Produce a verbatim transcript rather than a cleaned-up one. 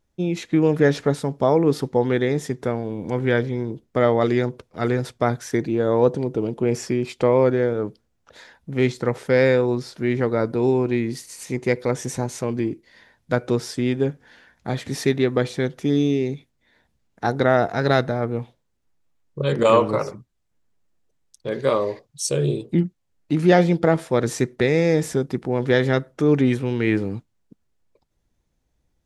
Acho que uma viagem para São Paulo, eu sou palmeirense, então uma viagem para o Allianz, Allianz Parque seria ótimo também conhecer história, ver os troféus, ver jogadores, sentir aquela sensação de, da torcida. Acho que seria bastante agra agradável, Legal, digamos cara. assim. Legal. Isso aí. E, e viagem para fora, você pensa, tipo, uma viagem a turismo mesmo?